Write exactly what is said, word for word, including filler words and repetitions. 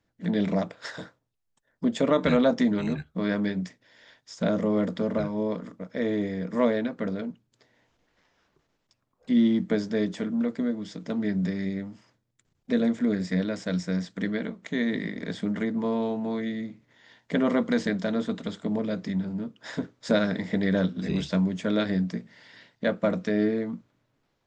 en el rap. Mucho rapero Claro, latino, ¿no? mira. Obviamente. Está Roberto Ah, Rabo, eh, Roena, perdón. Y pues de hecho lo que me gusta también de, de la influencia de la salsa es primero que es un ritmo muy que nos representa a nosotros como latinos, ¿no? O sea, en general, le sí, gusta mucho a la gente. Y aparte,